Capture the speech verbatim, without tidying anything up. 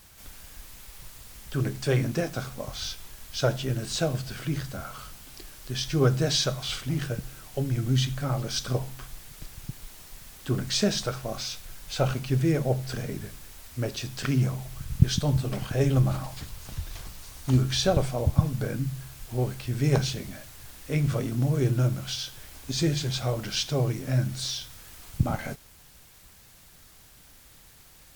Toen ik tweeëndertig was, zat je in hetzelfde vliegtuig. De stewardessen als vliegen om je muzikale stroop. Toen ik zestig was, zag ik je weer optreden met je trio. Je stond er nog helemaal. Nu ik zelf al oud ben, hoor ik je weer zingen. Een van je mooie nummers. This is how the story ends. Maar het